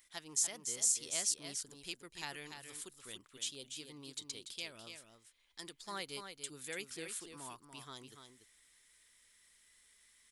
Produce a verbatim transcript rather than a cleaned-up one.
Having said this, he asked me for the paper pattern of a footprint which he had given me to take care of, and applied it to a very clear footmark behind the